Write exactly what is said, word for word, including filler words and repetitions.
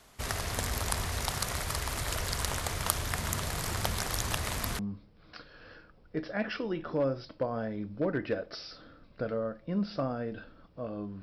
It's actually caused by water jets that are inside of